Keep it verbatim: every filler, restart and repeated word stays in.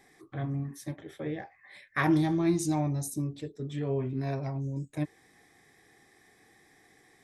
Para mim sempre foi a a minha mãezona, assim, tipo de hoje, né, ela há um tempo